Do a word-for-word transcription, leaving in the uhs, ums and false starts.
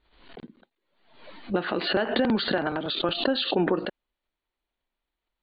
La falsedat demostrada en les respostes comportarà